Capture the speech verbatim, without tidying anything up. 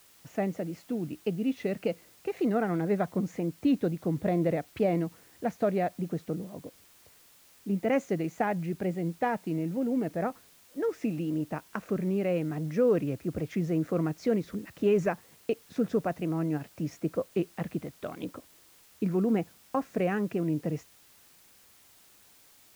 assenza di studi e di ricerche che finora non aveva consentito di comprendere appieno la storia di questo luogo. L'interesse dei saggi presentati nel volume, però, non si limita a fornire maggiori e più precise informazioni sulla Chiesa e sul suo patrimonio artistico e architettonico. Il volume offre anche un interesse